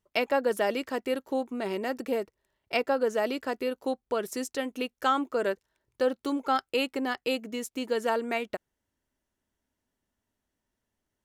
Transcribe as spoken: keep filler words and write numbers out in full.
एका गजाली खातीर खूब मेहनत घेत, एका गजाली खातीर खूब परसिस्टंटली काम करत तर तुमकां एक ना एक दीस ती गजाल मेळटा.